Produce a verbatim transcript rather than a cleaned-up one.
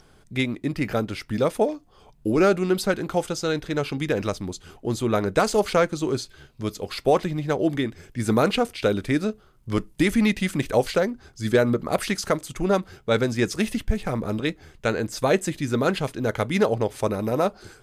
gegen integrante Spieler vor, oder du nimmst halt in Kauf, dass du deinen Trainer schon wieder entlassen musst. Und solange das auf Schalke so ist, wird es auch sportlich nicht nach oben gehen. Diese Mannschaft, steile These, wird definitiv nicht aufsteigen. Sie werden mit dem Abstiegskampf zu tun haben, weil wenn sie jetzt richtig Pech haben, André, dann entzweit sich diese Mannschaft in der Kabine auch noch voneinander,